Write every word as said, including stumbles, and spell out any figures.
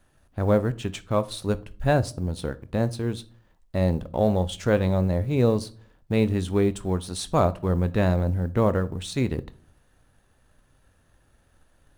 However, Chichikov slipped past the mazurka dancers, and, almost treading on their heels, made his way towards the spot where Madame and her daughter were seated.